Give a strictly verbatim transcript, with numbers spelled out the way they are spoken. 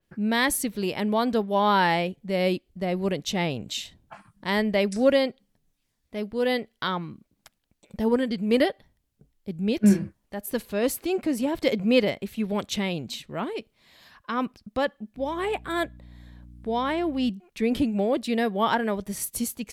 massively and wonder why they they wouldn't change, and they wouldn't they wouldn't um they wouldn't admit it. Admit mm. that's the first thing, because you have to admit it if you want change, right? Um, but why aren't why are we drinking more? Do you know why? I don't know what the statistics